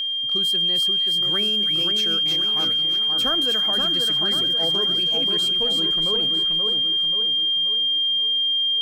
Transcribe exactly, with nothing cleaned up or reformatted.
inclusiveness, green, nature, and harmony. Terms that are hard to disagree with, although the behavior is supposedly promoting.